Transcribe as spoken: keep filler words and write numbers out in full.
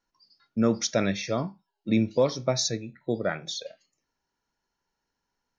No obstant això, l'impost va seguir cobrant-se.